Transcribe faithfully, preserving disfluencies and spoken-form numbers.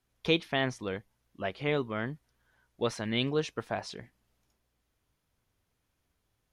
Kate Fansler, like Heilbrunn, was an English professor.